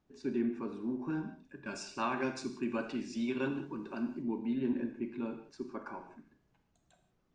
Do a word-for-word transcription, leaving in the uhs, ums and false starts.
zu dem Versuche, das Lager zu privatisieren und an Immobilienentwickler zu verkaufen.